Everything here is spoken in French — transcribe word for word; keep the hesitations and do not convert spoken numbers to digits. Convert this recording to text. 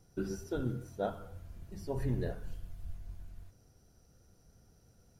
de Stolnitsa et son village.